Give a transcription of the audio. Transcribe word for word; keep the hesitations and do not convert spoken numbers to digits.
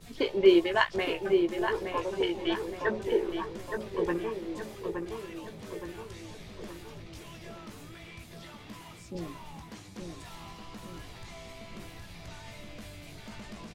Chuyện gì với bạn bè, gì với bạn bè, chuyện gì, tâm chuyện gì, tâm có vấn đề, tâm có vấn đề, tâm có vấn đề. Ừ.